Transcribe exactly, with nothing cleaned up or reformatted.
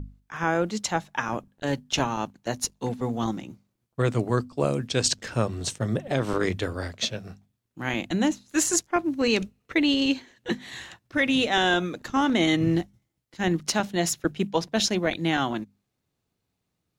how to tough out a job that's overwhelming. Where the workload just comes from every direction. Right. And this this is probably a pretty pretty um, common kind of toughness for people, especially right now. And